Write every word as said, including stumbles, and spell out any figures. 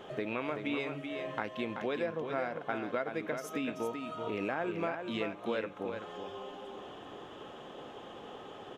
Tenga más bien a quien puede arrojar al lugar de castigo el alma y el cuerpo.